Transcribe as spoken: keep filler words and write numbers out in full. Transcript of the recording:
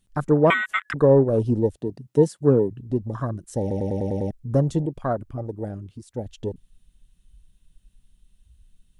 After one to go away he lifted. This word did Muhammad say. Then to depart upon the ground he stretched it.